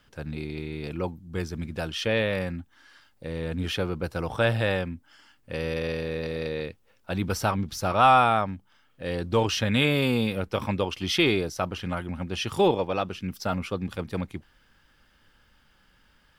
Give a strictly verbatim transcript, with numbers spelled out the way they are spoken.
אני לא באיזה מגדל שן, אני יושב בבית הלוחם, אני בשר מבשרם, דור שני, יותר נכון דור שלישי, סבא שלי נהרג במלחמת השחרור, אבל אבא שנפצע אנושות במלחמת יום הכיפורים.